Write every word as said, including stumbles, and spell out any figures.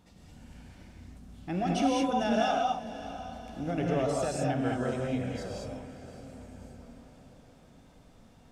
And once you open that up, I'm going to draw a seven-membered ring here. So